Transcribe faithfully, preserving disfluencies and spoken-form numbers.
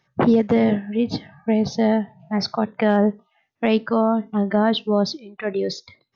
Here the Ridge Racer mascot girl, Reiko Nagase, was introduced.